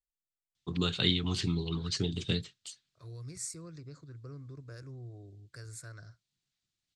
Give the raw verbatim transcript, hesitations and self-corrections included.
والله في اي موسم من المواسم اللي فاتت. هو ميسي هو اللي بياخد البالون دور بقاله كذا سنة.